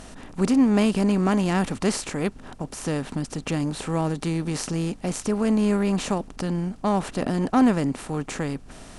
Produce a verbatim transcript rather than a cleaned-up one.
"We didn't make any money out of this trip," observed Mister Jenks rather dubiously, as they were nearing Shopton after an uneventful trip.